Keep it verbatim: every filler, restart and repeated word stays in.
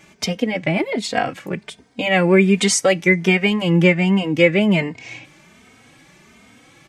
taken advantage of, which, you know, where you just like, you're giving and giving and giving, and